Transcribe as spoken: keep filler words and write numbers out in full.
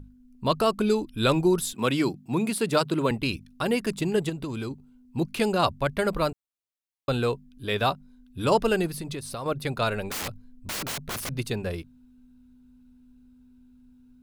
మకాక్లు, langurs మరియు ముంగిస జాతులు వంటి అనేక చిన్న జంతువులు ముఖ్యంగా పట్టణ ప్రాంతాలలో లేదా లోపల నివసించే సామర్థ్యం కారణంగా బాగా ప్రసిద్ధి చెందాయి.